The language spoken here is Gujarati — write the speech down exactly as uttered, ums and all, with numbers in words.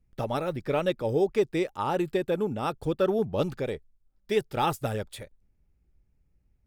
તમારા દીકરાને કહો કે તે આ રીતે તેનું નાક ખોતરવું બંધ કરે. તે ત્રાસદાયક છે.